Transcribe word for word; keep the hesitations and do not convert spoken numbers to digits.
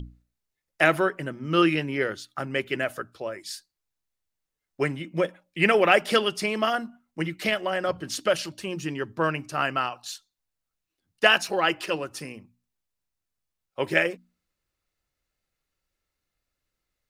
Ever in a million years on making effort plays. When you when you know what I kill a team on? When you can't line up in special teams and you're burning timeouts. That's where I kill a team. Okay?